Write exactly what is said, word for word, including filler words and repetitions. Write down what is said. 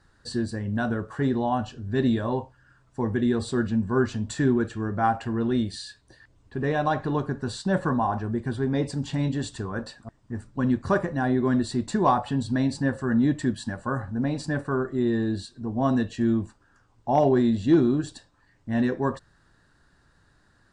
This is another pre-launch video for Video Surgeon version two, which we're about to release. Today I'd like to look at the sniffer module because we made some changes to it. If, when you click it now, you're going to see two options, main sniffer and YouTube sniffer. The main sniffer is the one that you've always used, and it works